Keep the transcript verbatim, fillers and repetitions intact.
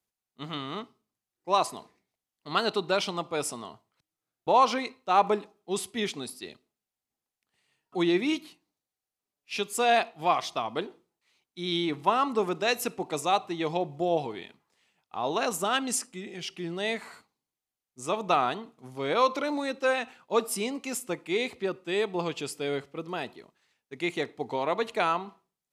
Угу. Класно. У мене тут дещо написано. Божий табель успішності. Уявіть, що це ваш табель, і вам доведеться показати його Богові. Але замість шкільних завдань ви отримуєте оцінки з таких п'яти благочестивих предметів. Таких як покора батькам,